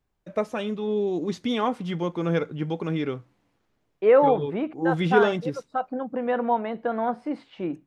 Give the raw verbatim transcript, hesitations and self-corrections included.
tá saindo o spin-off de Boku no Hero, de Boku no Hero, que é Eu o, vi que o tá saindo, Vigilantes. só que num primeiro momento eu não assisti.